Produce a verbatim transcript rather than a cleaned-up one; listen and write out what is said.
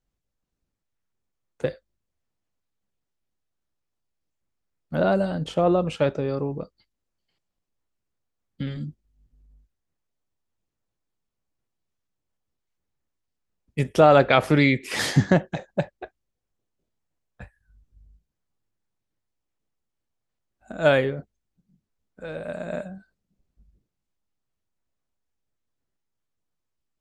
ت- لا لا، ان شاء الله مش هيطيروه بقى. مم. يطلع لك عفريت. ايوه. آه،